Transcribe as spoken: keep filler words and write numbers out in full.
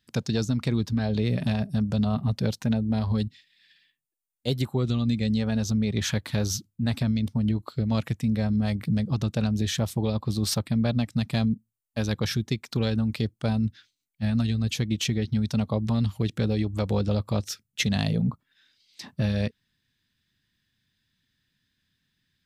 Tehát, hogy az nem került mellé ebben a, a történetben, hogy egyik oldalon igen, nyilván ez a mérésekhez nekem, mint mondjuk marketinggel, meg, meg adatelemzéssel foglalkozó szakembernek, nekem ezek a sütik tulajdonképpen nagyon nagy segítséget nyújtanak abban, hogy például jobb weboldalakat csináljunk.